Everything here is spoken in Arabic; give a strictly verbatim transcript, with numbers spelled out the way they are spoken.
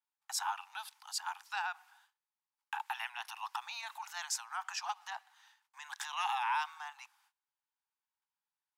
أسعار النفط، أسعار الذهب، العملات الرقمية، كل ذلك سنناقش. وأبدأ من قراءة عامة